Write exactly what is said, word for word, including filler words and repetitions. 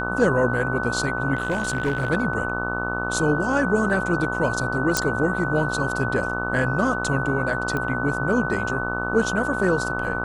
There are men with the Saint Louis Cross who don't have any bread. So why run after the cross at the risk of working oneself to death and not turn to an activity with no danger, which never fails to pay?